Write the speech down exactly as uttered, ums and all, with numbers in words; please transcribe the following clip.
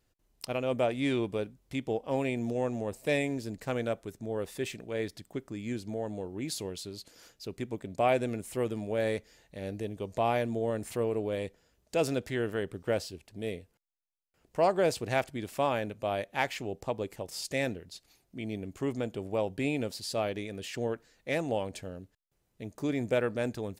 I don't know about you, but people owning more and more things and coming up with more efficient ways to quickly use more and more resources so people can buy them and throw them away and then go buy more and throw it away doesn't appear very progressive to me. Progress would have to be defined by actual public health standards, meaning improvement of well-being of society in the short and long term, including better mental and